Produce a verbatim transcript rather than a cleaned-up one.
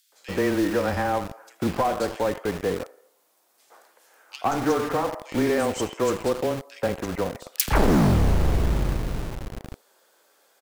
data that you're going to have through projects like big data. I'm George Crump, lead analyst with Storage Switzerland. Thank you for joining us.